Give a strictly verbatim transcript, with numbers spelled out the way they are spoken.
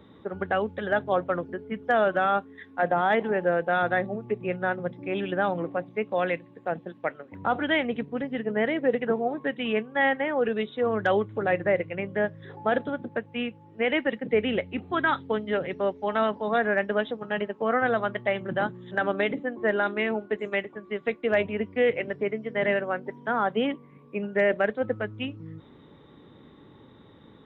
ரொம்ப டவுட்ல தான் கால் பண்ண சித்தாவதா அது ஆயுர்வேதாவதா அதான் ஹோமியோபதி என்னன்னு வச்ச கேள்வியில தான் அவங்களுக்கு ஃபர்ஸ்டே கால் எடுத்து கன்சல்ட் பண்ணுவேன். அப்படிதான் இன்னைக்கு புரிஞ்சிருக்கு நிறைய பேருக்கு இந்த ஹோமியோபதி என்னன்னே ஒரு விஷயம் டவுட்ஃபுல் ஆயிட்டு தான் இருக்கு. இந்த மருத்துவத்தை பத்தி நிறைய பேருக்கு தெரியல. இப்போதான் கொஞ்சம் இப்போ போன போக ரெண்டு வருஷம் முன்னாடி இந்த கொரோனால வந்த டைம்ல தான் நம்ம மெடிசன்ஸ் எல்லாமே ஹோமியோபதி மெடிசன்ஸ் எஃபெக்டிவ் ஆயிட்டு இருக்கு என்ன தெரிஞ்சு நிறைய பேர் வந்துட்டு தான் அதே இந்த மருத்துவத்தை பத்தி